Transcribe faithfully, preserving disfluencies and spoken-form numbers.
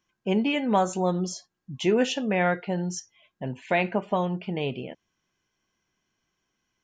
Indian Muslims, Jewish Americans, and Francophone Canadians.